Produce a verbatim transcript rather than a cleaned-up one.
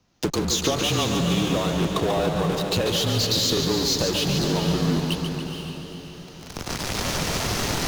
The construction of the new line required modifications to several stations along the route.